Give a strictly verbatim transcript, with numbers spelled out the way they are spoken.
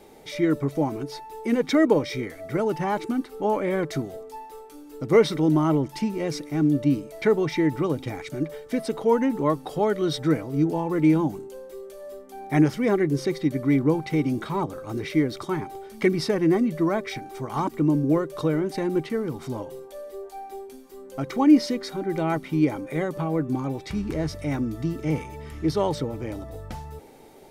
shear performance in a turbo shear, drill attachment, or air tool. The versatile model T S M D turbo shear drill attachment fits a corded or cordless drill you already own. And a three hundred sixty degree rotating collar on the shear's clamp can be set in any direction for optimum work clearance and material flow. A twenty-six hundred R P M air-powered model T S M D A is also available.